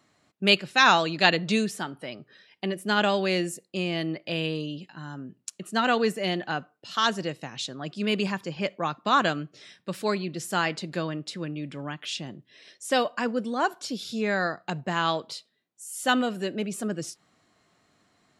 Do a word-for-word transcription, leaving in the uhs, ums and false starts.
make a foul, you got to do something. And it's not always in a, um, it's not always in a positive fashion. Like you maybe have to hit rock bottom before you decide to go into a new direction. So I would love to hear about some of the, maybe some of the